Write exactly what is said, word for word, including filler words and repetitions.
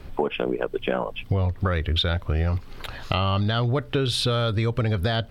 fortunately, we have the challenge. Well, right, exactly, yeah. Um, now, what does uh, the opening of that